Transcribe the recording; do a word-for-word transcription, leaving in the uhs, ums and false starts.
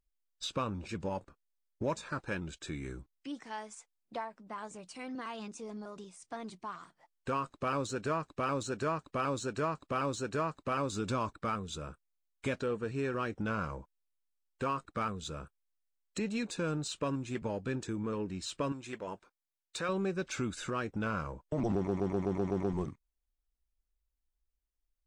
SpongeBob, what happened to you? Because Dark Bowser turned me into a moldy SpongeBob. Dark Bowser, Dark Bowser, Dark Bowser, Dark Bowser, Dark Bowser, Dark Bowser. Get over here right now. Dark Bowser. Did you turn SpongeBob into moldy SpongeBob? Tell me the truth right now.